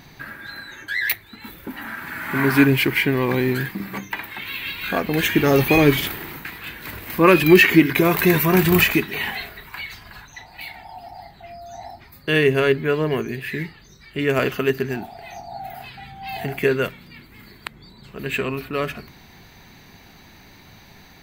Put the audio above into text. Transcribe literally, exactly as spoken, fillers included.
ننزل نشوف شنو رايه. هذا مشكل، هذا فرج فرج مشكل كاكا، فرج مشكل. اي هاي البيضة ما بيها شي، هي هاي خليت الهل الكذا. خلينا نشغل الفلاش.